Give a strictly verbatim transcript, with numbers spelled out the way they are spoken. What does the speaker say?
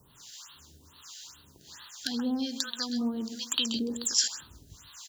а я иду домой. Дмитрий Лебедев.